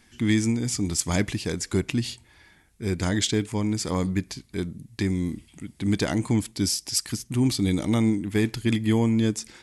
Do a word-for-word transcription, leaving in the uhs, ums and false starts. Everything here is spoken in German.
gewesen ist und das Weibliche als göttlich äh, dargestellt worden ist, aber mit äh, dem mit der Ankunft des, des Christentums und den anderen Weltreligionen jetzt